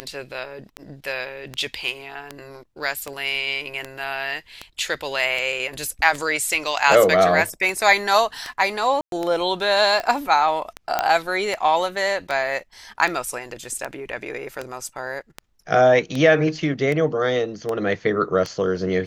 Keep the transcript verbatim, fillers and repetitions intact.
into the the Japan wrestling and the triple A and just every single aspect oh, wow. of wrestling. So I know I know a little bit about every all of it, but I'm mostly into just W W E for the most part. Uh, yeah, me too. Daniel Bryan's one of my favorite wrestlers, and you